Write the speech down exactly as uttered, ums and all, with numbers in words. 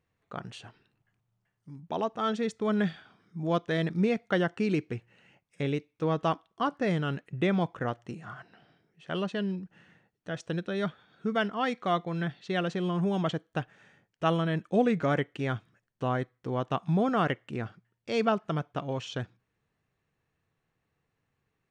kanssa. Palataan siis tuonne vuoteen Miekka ja Kilpi, eli tuota Ateenan demokratiaan. Sellaisen, tästä nyt on jo hyvän aikaa, kun ne siellä silloin huomasi, että tällainen oligarkia tai tuota monarkia ei välttämättä ole se